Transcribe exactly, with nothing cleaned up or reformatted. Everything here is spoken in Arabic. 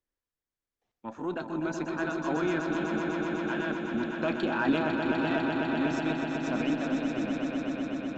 المفروض اكون ماسك حاجه قويه في انا متكئ عليها كده بنسبه سبعين.